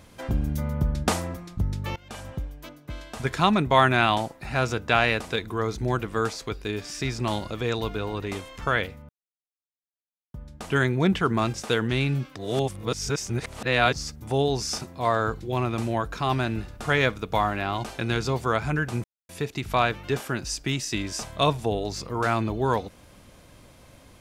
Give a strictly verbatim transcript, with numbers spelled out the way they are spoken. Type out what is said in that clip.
The common barn owl has a diet that grows more diverse with the seasonal availability of prey. During winter months, their main voles are one of the more common prey of the barn owl, and there's over one hundred fifty-five different species of voles around the world.